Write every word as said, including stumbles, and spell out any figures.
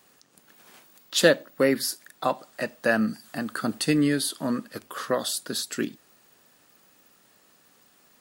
Chet waves up at them and continues on across the street.